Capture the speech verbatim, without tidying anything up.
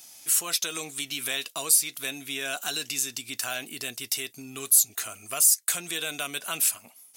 Vorstellung, wie die Welt aussieht, wenn wir alle diese digitalen Identitäten nutzen können. Was können wir denn damit anfangen?